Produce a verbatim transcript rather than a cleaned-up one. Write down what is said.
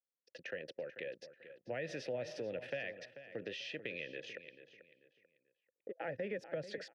to transport goods. Why is this law still in effect for the shipping industry? I think it's best explained